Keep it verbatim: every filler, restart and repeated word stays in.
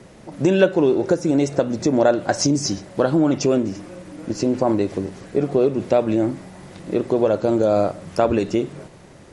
din la ko o kasi ne stabilité morale asinsi bora han woni chewandi ni sing fam de ko ir ko edu tablian ir ko bora kanga tablete